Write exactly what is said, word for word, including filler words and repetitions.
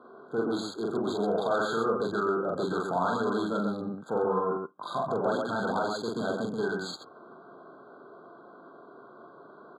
If it was, if it was a little harsher, a bigger, a bigger fine, or even for the right kind of high sticking, I think there's